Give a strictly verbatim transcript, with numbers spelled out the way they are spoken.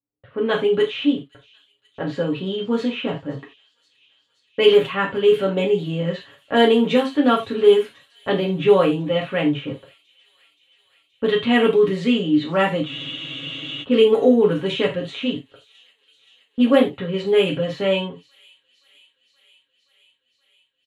for nothing but sheep, and so he was a shepherd. They lived happily for many years, earning just enough to live and enjoying their friendship. But a terrible disease ravaged, killing all of the shepherd's sheep. He went to his neighbour, saying,